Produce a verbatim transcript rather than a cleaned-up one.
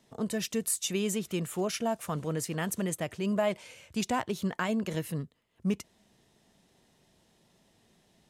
unterstützt Schwesig den Vorschlag von Bundesfinanzminister Klingbeil, die staatlichen Eingriffen mit